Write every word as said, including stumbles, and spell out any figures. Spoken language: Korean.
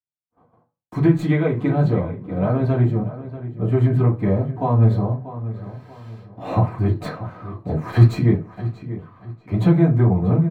부대찌개가 있긴 하죠. 라면사리 좀 조심스럽게 포함해서. 아, 부대찌개. 어, 부대찌개. 괜찮겠는데, 오늘?